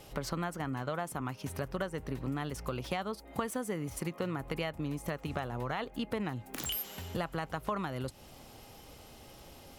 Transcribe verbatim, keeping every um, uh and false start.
personas ganadoras a magistraturas de tribunales colegiados, juezas de distrito en materia administrativa, laboral y penal. La plataforma de los